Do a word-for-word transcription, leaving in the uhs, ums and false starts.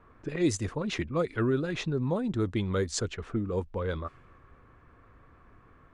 Dazed if I should like a relation of mine to have been made such a fool of by a man.